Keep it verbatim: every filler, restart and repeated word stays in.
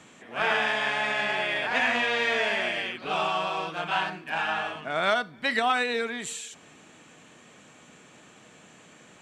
Way, hey, blow the man down. A big Irish